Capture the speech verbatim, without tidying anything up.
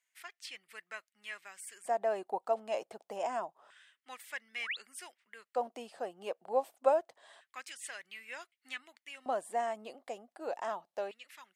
phát triển vượt bậc nhờ vào sự ra đời của công nghệ thực tế ảo. Một phần mềm ứng dụng được công ty khởi nghiệp Wolfbird có trụ sở New York nhắm mục tiêu mở ra những cánh cửa ảo tới những phòng